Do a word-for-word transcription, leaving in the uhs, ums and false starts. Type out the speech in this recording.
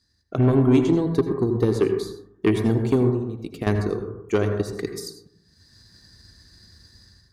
Among regional typical desserts, there is Nocciolini di Canzo, dried biscuits.